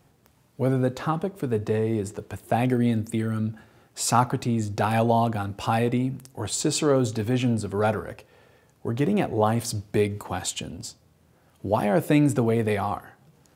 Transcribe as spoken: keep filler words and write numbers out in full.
Whether the topic for the day is the Pythagorean theorem, Socrates' dialogue on piety, or Cicero's divisions of rhetoric, we're getting at life's big questions. Why are things the way they are?